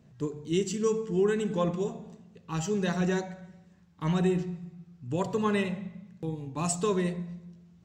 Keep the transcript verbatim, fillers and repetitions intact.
তো এ ছিল পৌরাণিক গল্প। আসুন দেখা যাক আমাদের বর্তমানে বাস্তবে